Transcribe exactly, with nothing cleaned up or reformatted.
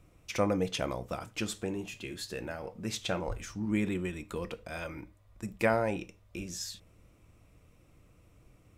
astronomy channel that I've just been introduced to. Now, this channel is really, really good. Um, the guy is